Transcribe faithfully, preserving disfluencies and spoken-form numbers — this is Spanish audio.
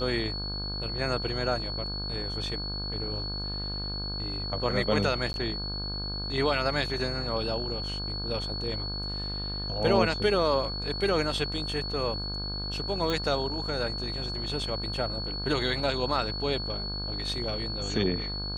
Estoy terminando el primer año eh, recién, pero y ah, por mi cuenta también estoy. Y bueno, también estoy teniendo laburos vinculados al tema. Oh, pero bueno, sí. espero espero que no se pinche esto. Supongo que esta burbuja de la inteligencia artificial se va a pinchar, ¿no? Pero espero que venga algo más después para pa que siga habiendo. Sí.